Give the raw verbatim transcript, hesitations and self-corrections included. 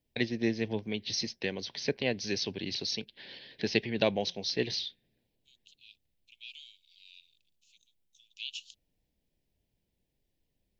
análise e desenvolvimento de sistemas. O que você tem a dizer sobre isso, assim? Você sempre me dá bons conselhos?